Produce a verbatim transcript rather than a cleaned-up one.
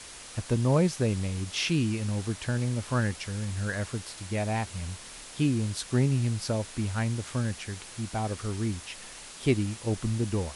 At the noise they made, she in overturning the furniture in her efforts to get at him, he in screening himself behind the furniture to keep out of her reach, Kitty opened the door.